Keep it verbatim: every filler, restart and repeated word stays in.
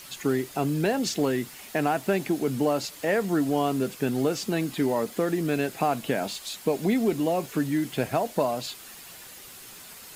ministry immensely, and I think it would bless everyone that's been listening to our thirty-minute podcasts. But we would love for you to help us